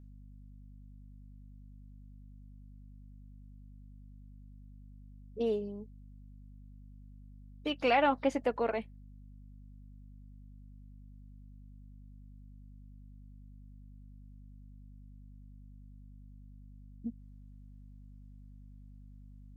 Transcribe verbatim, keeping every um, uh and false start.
Y sí, claro, ¿qué se te ocurre?